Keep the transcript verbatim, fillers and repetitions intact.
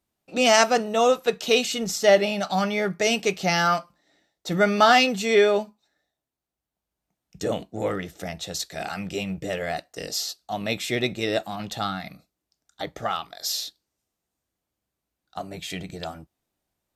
You have a notification setting on your bank account to remind you, don't worry, Francesca, I'm getting better at this. I'll make sure to get it on time. I promise. I'll make sure to get on